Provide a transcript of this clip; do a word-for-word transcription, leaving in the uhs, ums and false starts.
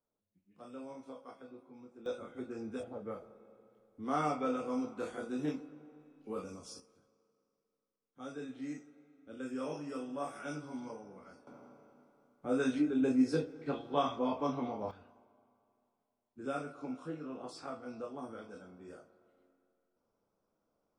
قال لو أنفق أحدكم مثل أحد ذهبا ما بلغ مد أحدهم ولا نصيبه. هذا الجيل الذي رضي الله عنهم ورضوا عنه، هذا الجيل الذي زكى الله باطنهم وظاهرهم، لذلك هم خير الأصحاب عند الله بعد الأنبياء.